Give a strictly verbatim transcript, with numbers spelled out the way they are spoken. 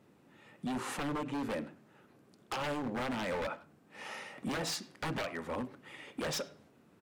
You finally gave in. I run Iowa. Yes, I bought your vote. Yes,